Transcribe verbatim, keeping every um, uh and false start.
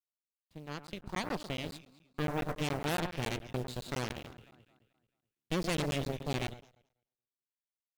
Nazi policies that would be eradicated from society. Is that amazing planet?